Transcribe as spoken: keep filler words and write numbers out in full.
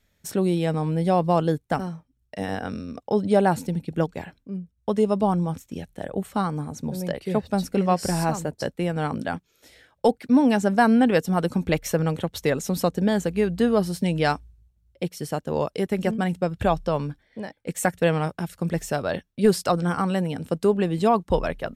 slog igenom när jag var liten. Ja. Um, och jag läste mycket bloggar. Mm. Och det var barnmatsdieter. Och fan hans moster. Gud, kroppen skulle vara på det här sant? sättet. Det ena och det andra. Och många så här, vänner du vet som hade komplex över någon kroppsdel. Som sa till mig så här, gud du var så snygga. Exersatt och jag tänker mm. att man inte behöver prata om Nej. exakt vad det man har haft komplex över. Just av den här anledningen. För då blev jag påverkad.